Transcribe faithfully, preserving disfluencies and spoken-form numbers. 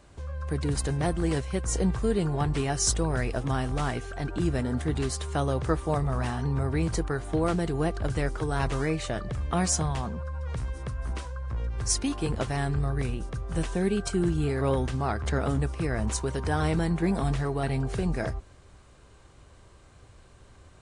Produced a medley of hits including one D S Story of My Life and even introduced fellow performer Anne-Marie to perform a duet of their collaboration, Our Song. Speaking of Anne-Marie, the thirty-two-year-old marked her own appearance with a diamond ring on her wedding finger.